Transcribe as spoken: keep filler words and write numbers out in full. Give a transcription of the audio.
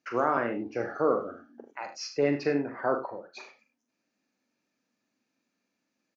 grind to her at Stanton Harcourt.